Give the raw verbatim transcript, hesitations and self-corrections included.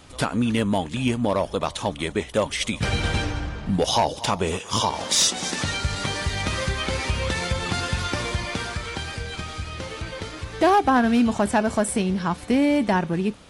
تأمین مالی مراقبت‌های بهداشتی. مخاطب خاص. در برنامه مخاطب خاص این هفته درباره